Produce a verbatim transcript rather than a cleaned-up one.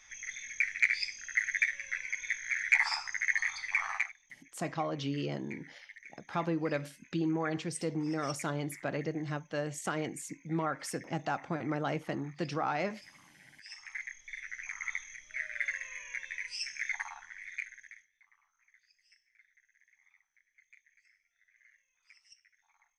psychology and probably would have been more interested in neuroscience, but I didn't have the science marks at, at that point in my life and the drive.